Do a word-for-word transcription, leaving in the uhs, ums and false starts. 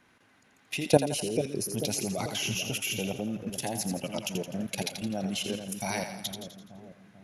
Peter Michel ist mit der slowakischen Schriftstellerin und Fernsehmoderatorin Katarina Michel verheiratet.